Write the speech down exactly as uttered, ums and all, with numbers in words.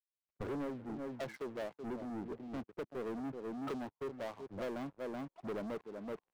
Rinaldi acheva l'église cinq heures trente commencée par Valin, Valin de la Motte, de la Motte.